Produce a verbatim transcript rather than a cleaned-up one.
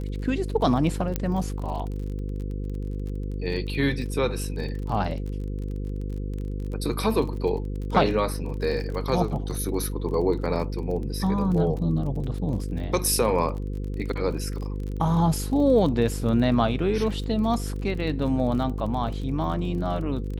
休日とか何されてますか？えー、休日はですね、はい、ちょっと家族と帰りますので、はい、まあ、家族と過ごすことが多いかなと思うんですけども。あ、なるほどなるほど、そうですね。勝さんはいかがですか？あ、そうですね、まあいろいろしてますけれども、なんかまあ暇になる